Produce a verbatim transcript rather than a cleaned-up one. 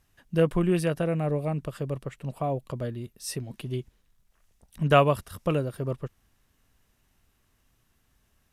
د پولیو زیاتره ناروغان په خیبر پښتونخوا او قبایلي سیمو کې دي. دا وخت خپله د خیبر پښتونخوا